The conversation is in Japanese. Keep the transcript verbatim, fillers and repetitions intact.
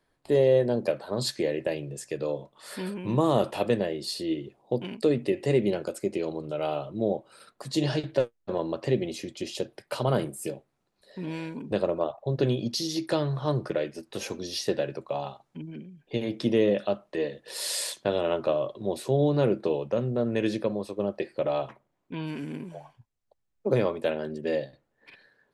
で、なんか楽しくやりたいんですけど、うん、まあ食べないし、ほっうん。といてテレビなんかつけてようもんなら、もう口に入ったまんまテレビに集中しちゃって噛まないんですよ。うん。だからまあ本当にいちじかんはんくらいずっと食事してたりとか、うん。平気であって、だからなんかもうそうなるとだんだん寝る時間も遅くなっていくから、うん。もうやめようみたいな感じで、